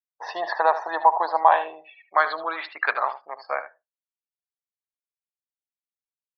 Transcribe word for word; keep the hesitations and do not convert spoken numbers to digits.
Sim, se calhar seria uma coisa mais, mais humorística, não? Não sei.